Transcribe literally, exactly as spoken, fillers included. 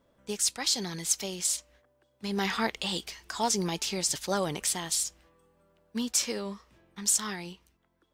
The expression on his face made my heart ache, causing my tears to flow in excess. Me too. I'm sorry.